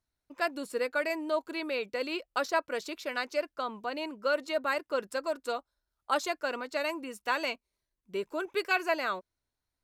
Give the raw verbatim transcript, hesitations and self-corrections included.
तांकां दुसरेकडेन नोकरी मेळटली अशा प्रशिक्षणाचेर कंपनीन गरजेभायर खर्च करचो अशें कर्मचाऱ्यांक दिसतालें देखून पिकार जालें हांव.